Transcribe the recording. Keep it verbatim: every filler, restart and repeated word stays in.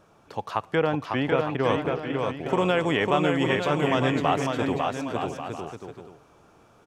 더 각별한 더 주의가 필요하고, 필요하고 코로나십구 예방을 위해 착용하는 마스크도 마스크도 마스크도